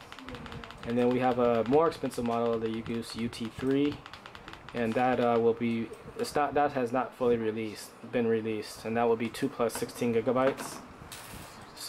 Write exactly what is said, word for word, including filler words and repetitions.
And then we have a more expensive model, the Ugoos U T three, and that uh, will be it's not that has not fully released been released, and that will be two plus sixteen gigabytes.